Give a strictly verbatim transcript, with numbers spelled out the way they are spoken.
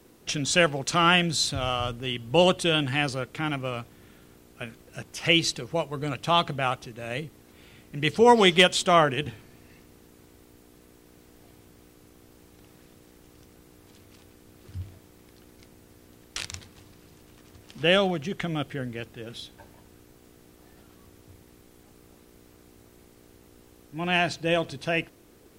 Several times. Uh, the bulletin has a kind of a, a, a taste of what we're going to talk about today. And before we get started, Dale, would you come up here and get this? I'm going to ask Dale to take